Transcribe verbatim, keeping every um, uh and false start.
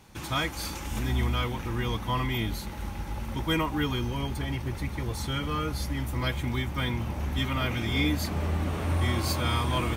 it takes, and then you'll know what the real economy is. Look, we're not really loyal to any particular servos. The information we've been given over the years is uh, a lot of it